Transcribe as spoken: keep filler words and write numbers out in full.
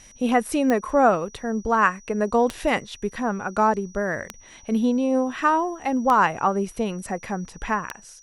He had seen the crow turn black and the goldfinch become a gaudy bird, and he knew how and why all these things had come to pass.